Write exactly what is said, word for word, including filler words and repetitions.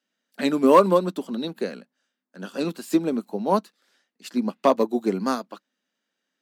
היינו מאוד מאוד מתוכננים כאלה. אנחנו היינו טסים למקומות, יש לי מפה בגוגל מאפ,